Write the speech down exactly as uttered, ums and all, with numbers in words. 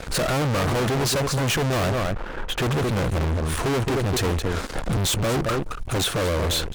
Sir Aylmer, holding the sacrificial knife, stood looking at them, full of dignity, and spoke as follows.